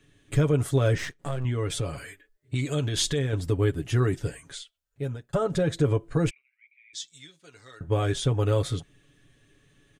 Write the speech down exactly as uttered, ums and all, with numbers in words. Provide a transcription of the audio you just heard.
Kevin Flesh on your side. He understands the way the jury thinks. In the context of a personal case, you've been heard by someone else's.